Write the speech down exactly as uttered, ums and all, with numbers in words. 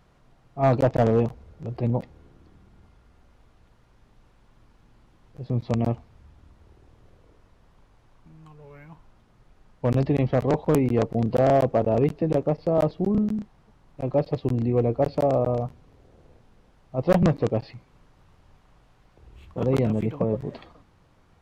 Ah, acá está, lo veo. Lo tengo. Es un sonar. No lo veo. Ponete el infrarrojo y apuntá para... ¿Viste la casa azul? La casa azul, digo, la casa... Atrás nuestro casi. Por ahí anda el hijo de puta.